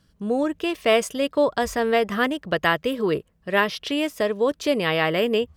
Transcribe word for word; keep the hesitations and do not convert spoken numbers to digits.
मूर के फैसले को असंवैधानिक बताते हुए राष्ट्रीय सर्वोच्च न्यायालय ने